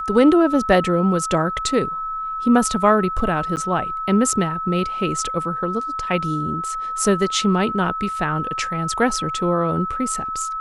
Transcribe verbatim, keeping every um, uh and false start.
The window of his bedroom was dark, too. He must have already put out his light, and Miss Mapp made haste over her little tidyings so that she might not be found a transgressor to her own precepts.